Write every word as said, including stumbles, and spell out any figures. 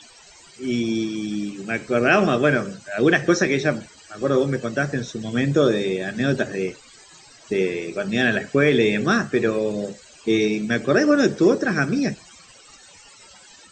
Y me acordamos, bueno, algunas cosas que ella, me acuerdo vos me contaste en su momento de anécdotas de, de cuando iban a la escuela y demás, pero eh, me acordé, bueno, de tus otras amigas.